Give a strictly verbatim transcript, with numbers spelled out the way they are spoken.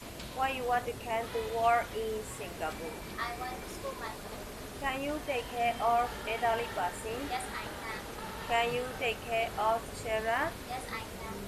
Why you want to come to work in Singapore? I want to school my home. Can you take care of elderly person? Yes, I can. Can you take care of children? Yes, I can.